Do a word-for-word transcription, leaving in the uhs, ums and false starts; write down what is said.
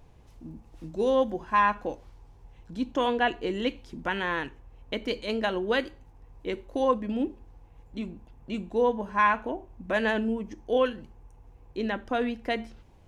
goobu haako gittongal e lekki banana ete engal wadi e koobi mum di di goobu haako bananuuji oldi ina pawi kadi